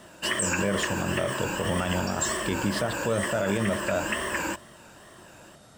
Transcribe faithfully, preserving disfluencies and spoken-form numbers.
extender su mandato por un año más, que quizás pueda estar habiendo hasta